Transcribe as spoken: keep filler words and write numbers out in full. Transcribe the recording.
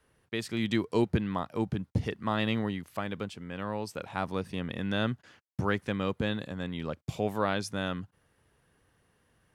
basically you do open mi- open pit mining where you find a bunch of minerals that have lithium in them, break them open, and then you like pulverize them,